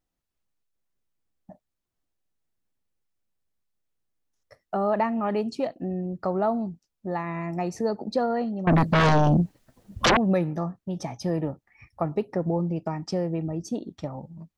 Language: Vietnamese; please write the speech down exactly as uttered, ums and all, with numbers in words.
Ờ, đang nói đến chuyện ừ, cầu lông là ngày xưa cũng chơi nhưng mà đợt này có một mình thôi nên chả chơi được. Còn pickleball thì toàn chơi với mấy chị kiểu